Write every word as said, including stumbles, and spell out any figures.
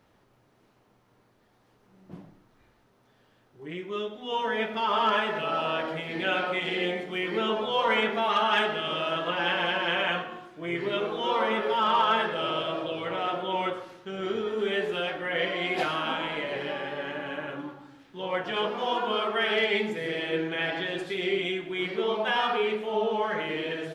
We will glorify the King of Kings. We will glorify the Lamb. We will glorify the Lord of Lords, who is the great I am. Lord Jehovah reigns in majesty. We will bow before his